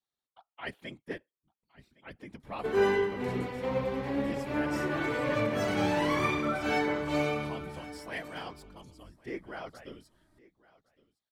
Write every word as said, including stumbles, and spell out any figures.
I think that I think, I think the problem is comes on slant routes, comes on dig routes, those